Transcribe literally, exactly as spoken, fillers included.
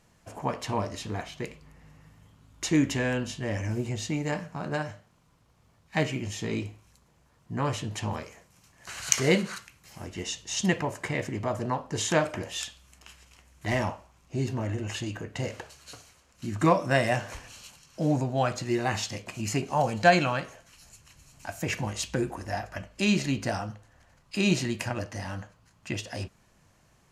quite tight, this elastic. Two turns there, you can see that like that. As you can see, nice and tight. Then I just snip off carefully above the knot the surplus. Now here's my little secret tip. You've got there all the white of the elastic. You think, oh, in daylight a fish might spook with that, but easily done, easily coloured down. Just a